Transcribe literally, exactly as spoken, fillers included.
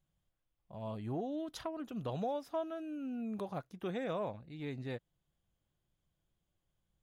어, 요 차원을 좀 넘어서는 것 같기도 해요. 이게 이제